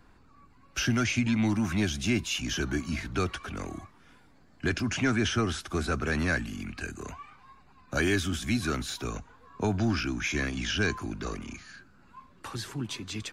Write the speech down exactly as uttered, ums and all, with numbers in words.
Przynosili mu również dzieci, żeby ich dotknął. Lecz uczniowie szorstko zabraniali im tego. A Jezus, widząc to, oburzył się i rzekł do nich: Pozwólcie dzieciom